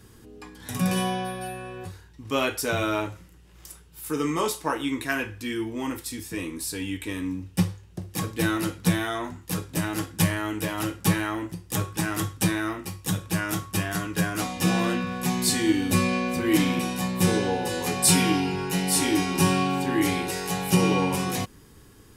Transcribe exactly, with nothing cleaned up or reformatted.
But uh, for the most part, you can kind of do one of two things. So you can up, down, up, down, up, down, up, down, down, up, down, up, down, up, down, up, down, up, down, down, up, one, two, three, four, two, two, three, four.